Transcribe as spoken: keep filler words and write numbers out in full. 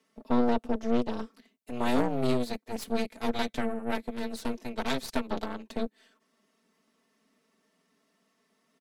Olla Podrida. In my own music this week, I'd like to recommend something that I've stumbled onto.